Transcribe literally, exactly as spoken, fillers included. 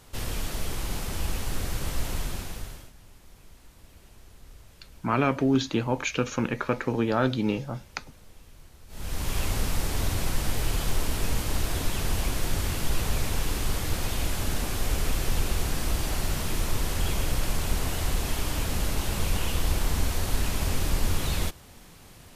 Malabo ist die Hauptstadt von Äquatorialguinea.